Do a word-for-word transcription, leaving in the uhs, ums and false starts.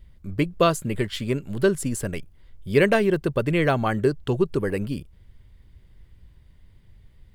big pass நிகழ்ச்சியின் முதல் சீசனை இரண்டாயிரத்து பதினேழாம் ஆண்டு தொகுத்து வழங்கி